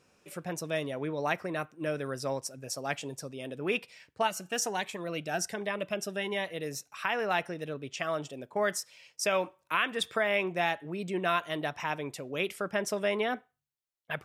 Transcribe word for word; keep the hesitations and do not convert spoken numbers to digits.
for Pennsylvania, we will likely not know the results of this election until the end of the week. Plus, if this election really does come down to Pennsylvania, it is highly likely that it'll be challenged in the courts. So I'm just praying that we do not end up having to wait for Pennsylvania. I